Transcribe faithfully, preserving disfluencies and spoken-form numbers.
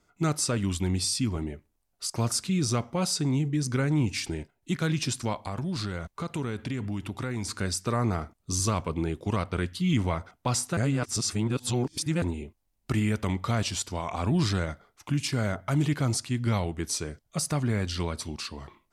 над союзными силами. Складские запасы не безграничны, и количество оружия, которое требует украинская сторона, западные кураторы Киева поставятся свиньцовствование. При этом качество оружия, включая американские гаубицы, оставляет желать лучшего.